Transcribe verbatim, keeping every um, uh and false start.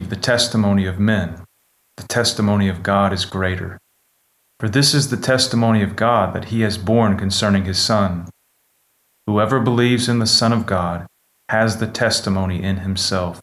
the testimony of men. The testimony of God is greater. For this is the testimony of God that he has borne concerning his Son. Whoever believes in the Son of God has the testimony in himself.